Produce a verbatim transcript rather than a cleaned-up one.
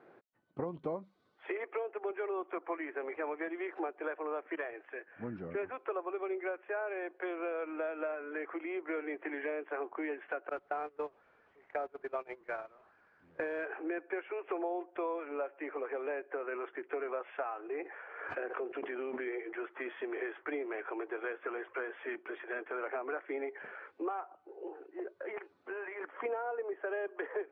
Pronto? Sì, pronto, buongiorno dottor Polisa, mi chiamo Gary Wickman, telefono da Firenze. Buongiorno. Prima di tutto la volevo ringraziare per la, la, l'equilibrio e l'intelligenza con cui sta trattando il caso di Lone Ingaro. Eh, mi è piaciuto molto l'articolo che ho letto dello scrittore Vassalli, eh, con tutti i dubbi giustissimi che esprime, come del resto l'ha espressi il Presidente della Camera Fini, ma il, il, il finale mi sarebbe